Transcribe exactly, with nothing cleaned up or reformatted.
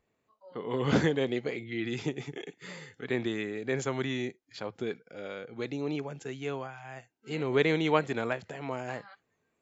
Oh, then they were angry already. But then they then somebody shouted, uh, wedding only once a year what? You know, wedding only once in a lifetime what?